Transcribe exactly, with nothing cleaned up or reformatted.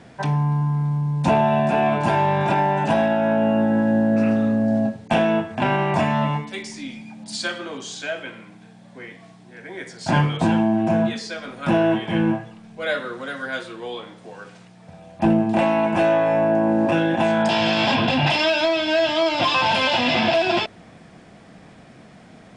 Takes the seven oh seven, wait, yeah, I think it's a seven oh seven, maybe a seven hundred unit, whatever, whatever has a rolling chord.